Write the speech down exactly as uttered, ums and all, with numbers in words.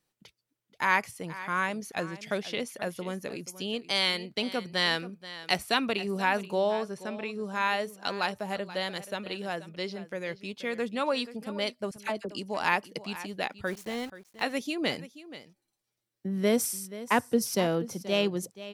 acts and crimes as atrocious as the ones that we've seen, and think of them as somebody who has goals, as somebody who has a life ahead of them, as somebody who has vision for their future. There's no way you can commit those types of evil acts if you see that person as a human. This episode today was